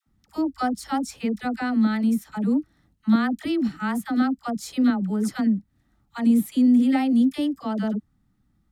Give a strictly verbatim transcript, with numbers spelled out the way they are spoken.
को कच्छ क्षेत्रका मानिसहरू मातृभाषामा कच्छीमा बोल्छन् अनि सिन्धीलाई निकै कदर